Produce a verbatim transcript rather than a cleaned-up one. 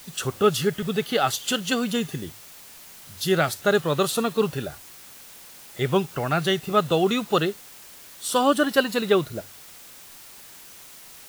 छोट झीटी को देखि आश्चर्य हो जाइथिली जे रास्तार प्रदर्शन करुथिला एवं टणा जाइथिबा दौड़ी उपरे सहजरे चली चली जाउथिला।